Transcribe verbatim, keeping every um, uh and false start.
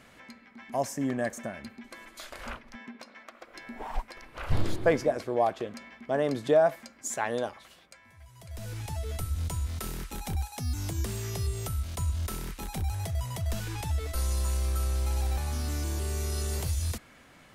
I'll see you next time. Thanks guys for watching. My name's Jeff, signing off.